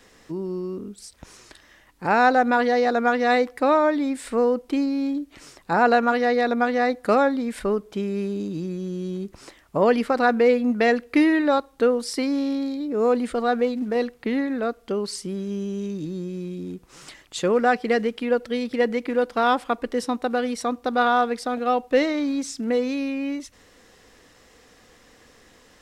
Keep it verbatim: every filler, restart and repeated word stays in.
Alla Maria, alla Maria e cogli fauti. Alla Maria, alla Maria e cogli fauti. Oh, il faudra bien une belle culotte aussi. Oh, il faudra bien une belle culotte aussi. Chola, qu'il a des culotteries, qu'il a des culotteras, frappez sans tabaris, sans tabac avec son grand pays, mais